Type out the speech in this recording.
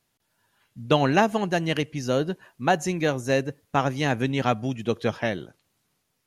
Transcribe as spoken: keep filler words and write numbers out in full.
Dans l'avant-dernier épisode, Mazinger Z parvient à venir à bout du Docteur Hell.